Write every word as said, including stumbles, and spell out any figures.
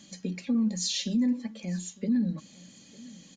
Entwicklung des Schienenverkehrsbinnenmarkts.